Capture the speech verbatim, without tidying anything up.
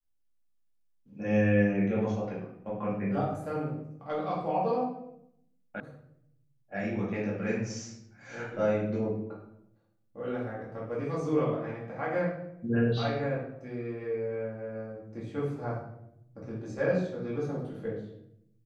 آه، إجابة خاطئة، فكر تاني. لا استنى، حاجة اقوى عضلة. أيوة كده برنس. حلو. طيب دور. اقول لك حاجة، طب ما دي فزورة بقى، يعني انت حاجة، ماشي. حاجة ت... تشوفها ما تلبسهاش، وتلبسها ما تشوفهاش.